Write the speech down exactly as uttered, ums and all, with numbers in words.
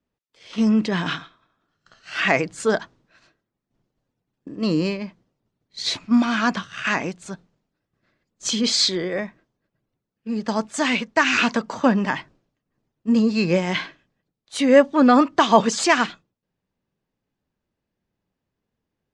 听着，孩子，你是妈的孩子，即使遇到再大的困难，你也绝不能倒下。